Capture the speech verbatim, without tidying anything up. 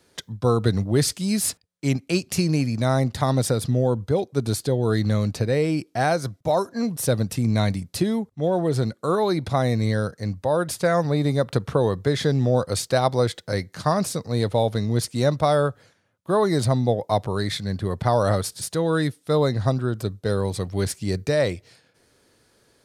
bourbon whiskeys. In eighteen eighty-nine, Thomas S. Moore built the distillery known today as Barton. seventeen ninety-two, Moore was an early pioneer in Bardstown. Leading up to Prohibition, Moore established a constantly evolving whiskey empire, growing his humble operation into a powerhouse distillery, filling hundreds of barrels of whiskey a day.